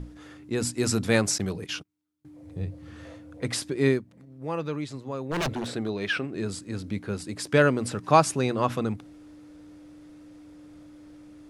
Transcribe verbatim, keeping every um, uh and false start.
is, is advanced simulation. Okay? Exp- uh, one of the reasons why I want to do simulation is, is because experiments are costly and often imp-